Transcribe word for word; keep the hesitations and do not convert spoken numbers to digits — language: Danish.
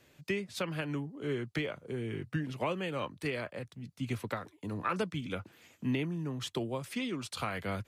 Det, som han nu øh, beder øh, byens rådmænd om, det er, at de kan få gang i nogle andre biler, nemlig nogle store firehjulstrækkere,